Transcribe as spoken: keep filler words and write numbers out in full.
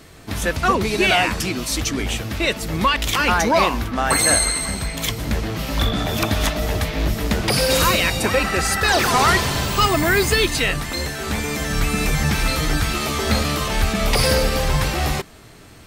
Have put oh, me in yeah. an ideal situation. It's much I draw. end my turn. I activate the spell card, Polymerization.